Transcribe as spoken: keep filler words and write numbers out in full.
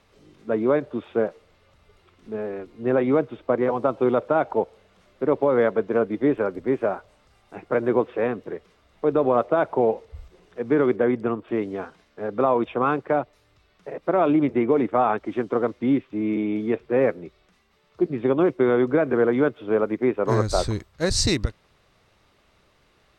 la Juventus, eh, nella Juventus parliamo tanto dell'attacco, però poi vai a vedere la difesa, la difesa eh, prende gol sempre. Poi dopo l'attacco è vero che David non segna, eh, Vlahovic manca, eh, però al limite i gol li fa anche i centrocampisti, gli esterni. Quindi secondo me il problema più grande per la Juventus è la difesa, non eh l'attacco. Sì. Eh sì, perché